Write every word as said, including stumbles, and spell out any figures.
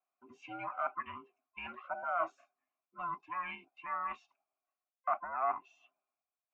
senior operative in Hamas military terrorist apparatus.